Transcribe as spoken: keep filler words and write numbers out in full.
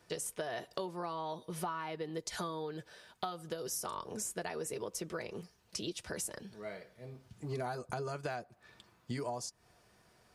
just the overall vibe and the tone of those songs that I was able to bring to each person. Right. And, you know, I, I love that you also